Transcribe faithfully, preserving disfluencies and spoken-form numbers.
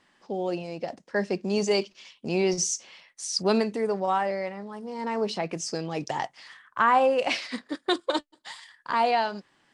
pool, you know, you got the perfect music and you just swimming through the water. And I'm like, man, I wish I could swim like that. I, I, um,